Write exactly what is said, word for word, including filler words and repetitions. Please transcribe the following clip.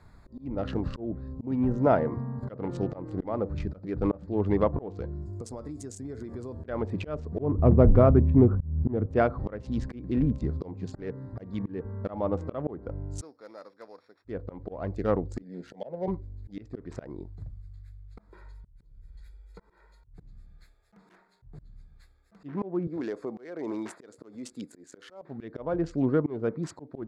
И нашим шоу «Мы не знаем», в котором Султан Сулейманов ищет ответы на сложные вопросы. Посмотрите свежий эпизод прямо сейчас. Он о загадочных смертях в российской элите, в том числе о гибели Романа Старовойта. Ссылка на разговор с экспертом по антикоррупции Ильей Шимановым есть в описании. седьмого июля эф бэ эр и Министерство юстиции США опубликовали служебную записку по